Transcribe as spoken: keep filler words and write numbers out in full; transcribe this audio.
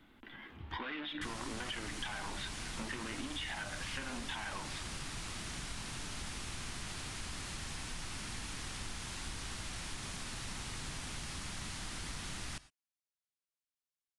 Players draw measuring tiles until they each have seven tiles.